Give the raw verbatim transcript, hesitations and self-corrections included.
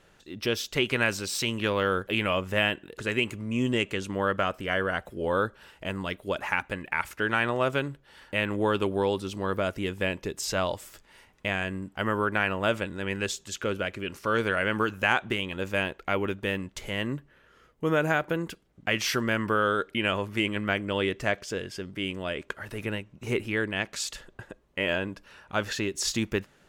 just taken as a singular, you know, event, because I think Munich is more about the Iraq War and like what happened after nine eleven, and War of the Worlds is more about the event itself. And I remember nine eleven, I mean, this just goes back even further. I remember that being an event. I would have been ten when that happened. I just remember, you know, being in Magnolia, Texas, and being like, are they going to hit here next? And obviously it's stupid